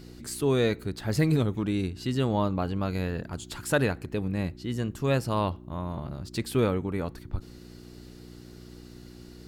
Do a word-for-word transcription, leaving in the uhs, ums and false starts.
엑소의 그 잘생긴 얼굴이 시즌 일 마지막에 아주 작살이 났기 때문에 시즌 이에서 어, 직소의 얼굴이 어떻게 바